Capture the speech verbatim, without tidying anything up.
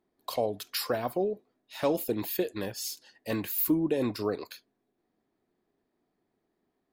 called Travel, Health and Fitness, and Food and Drink.